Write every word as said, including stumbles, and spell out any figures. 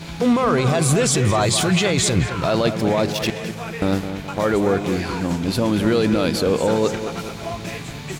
Murray has this advice for Jason. I like to watch Jason uh, hard at work at his home. His home is really nice. So all